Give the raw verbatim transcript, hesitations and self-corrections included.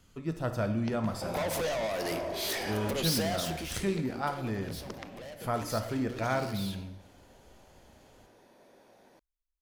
یه تتلویی هم مثلا چه میدونم خیلی اهل فلسفه غربی